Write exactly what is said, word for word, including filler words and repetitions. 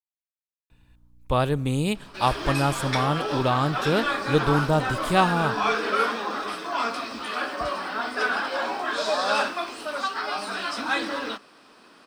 पर में अपना समान उड़ान च लदोंदा दिक्खेआ हा।